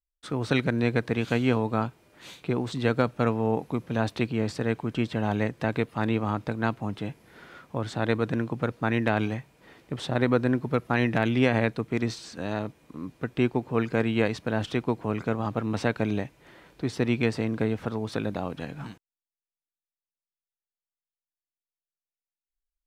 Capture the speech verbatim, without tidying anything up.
उसको गौसल करने का तरीका ये होगा कि उस जगह पर वो कोई प्लास्टिक या इस तरह कोई चीज़ चढ़ा ले ताकि पानी वहाँ तक ना पहुँचे, और सारे बदन के ऊपर पानी डाल ले। जब सारे बदन के ऊपर पानी डाल लिया है तो फिर इस पट्टी को खोलकर या इस प्लास्टिक को खोलकर वहाँ पर मसा कर ले, तो इस तरीके से इनका ये फ़र्ज़ गुस्ल अदा हो जाएगा।